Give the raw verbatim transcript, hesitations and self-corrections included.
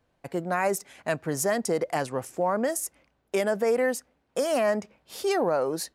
recognized and presented as reformists, innovators, and heroes